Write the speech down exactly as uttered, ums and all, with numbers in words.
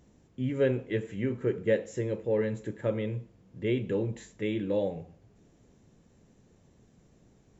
Even if you could get Singaporeans to come in, they don't stay long.